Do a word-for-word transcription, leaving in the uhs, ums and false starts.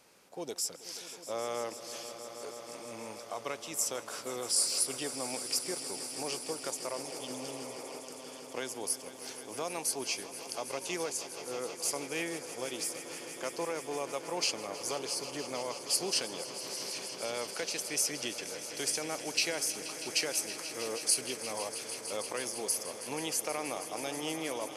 кодекса, э, обратиться к судебному эксперту может только сторона производства. В данном случае обратилась э, Сандеви Лариса, которая была допрошена в зале судебного слушания э, в качестве свидетеля. То есть она участник, участник э, судебного э, производства, но не сторона, она не имела